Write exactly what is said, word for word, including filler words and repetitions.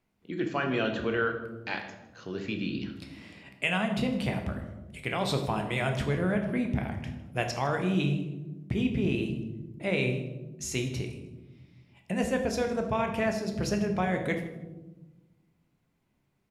You can find me on Twitter at CliffyD. And I'm Tim Capper. You can also find me on Twitter at Repact. That's R E P P A C T. And this episode of the podcast is presented by our good